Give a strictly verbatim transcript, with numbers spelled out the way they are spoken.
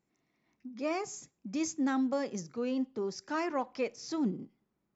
guess this number is going to skyrocket soon